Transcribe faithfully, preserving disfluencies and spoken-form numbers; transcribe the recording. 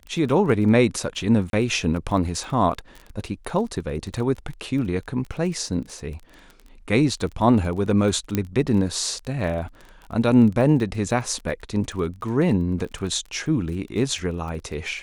She had already made such innovation upon his heart that he cultivated her with peculiar complacency, gazed upon her with a most libidinous stare, and unbended his aspect into a grin that was truly Israelitish.